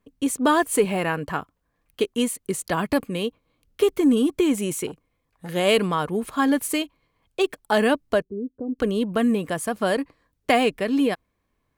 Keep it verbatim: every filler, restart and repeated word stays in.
इस बात से हैरान था कि इस स्टार्ट अप ने कितनी तेजी से गैर मारूफ हालत से एक अरब पति कंपनी बनने का सफर तय कर लिया।